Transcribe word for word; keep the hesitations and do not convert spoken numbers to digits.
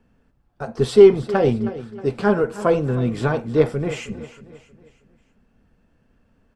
At the same time, they cannot find an exact definition.